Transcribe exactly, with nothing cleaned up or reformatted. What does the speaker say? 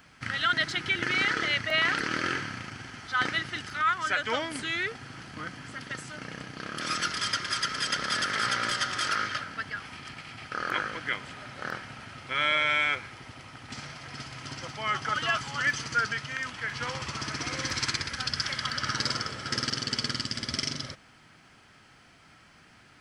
Mais là, on a checké l'huile, elle est belle. J'ai enlevé le filtreur, on l'a tordu. Ouais. Ça fait ça. Pas de gaz. Non, pas de gaz. Euh... T'as pas un cutter switch ou un béquille ou quelque chose?